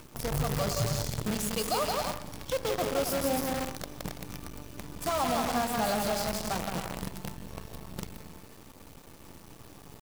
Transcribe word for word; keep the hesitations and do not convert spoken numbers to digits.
Co kogoś bliskiego? Czy to po prostu cała mąka znalazła się w parku?